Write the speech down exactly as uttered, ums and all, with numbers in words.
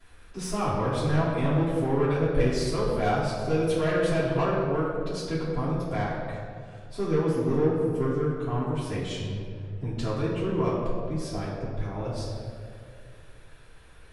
The sawhorse now ambled forward at a pace so fast that its riders had hard work to stick upon its back, so there was little further conversation until they drew up beside the palace.